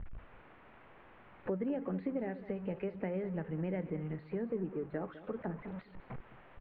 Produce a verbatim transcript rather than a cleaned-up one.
Podria considerar-se que aquesta és la primera generació de videojocs portàtils.